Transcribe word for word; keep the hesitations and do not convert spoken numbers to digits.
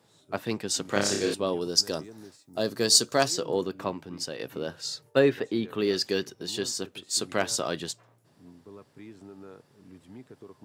I think a suppressor goes well with this gun. Either go suppressor or the compensator for this. Both are equally as good, it's just suppressor I just